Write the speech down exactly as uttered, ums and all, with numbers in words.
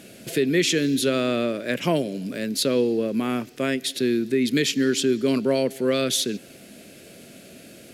in missions uh, at home. And so uh, my thanks to these missioners who have gone abroad for us. And